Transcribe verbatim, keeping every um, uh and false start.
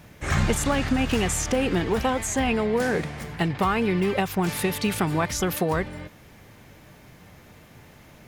It's like making a statement without saying a word. And buying your new F one fifty from Wexler Ford?